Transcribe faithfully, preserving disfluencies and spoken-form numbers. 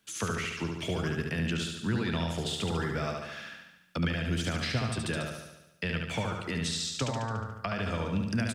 first reported, and just really an awful story about a man who's found shot to death in a park in Star, Idaho. And that's